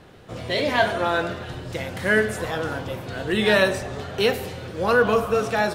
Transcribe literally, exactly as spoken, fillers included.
They haven't run Dan Kurtz, they haven't run Nathan Rodriguez. If one or both of those guys